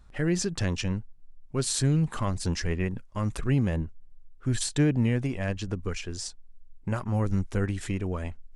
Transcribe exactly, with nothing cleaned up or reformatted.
Harry's attention was soon concentrated on three men who stood near the edge of the bushes, not more than thirty feet away.